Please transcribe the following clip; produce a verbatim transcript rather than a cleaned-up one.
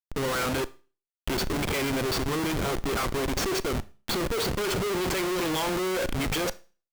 around it, just indicating that it's loaded up the operating system. So of course the first boot will take a little longer. You just